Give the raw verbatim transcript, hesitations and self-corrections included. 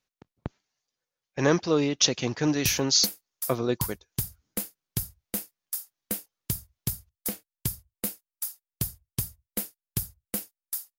An employee checking conditions of a liquid.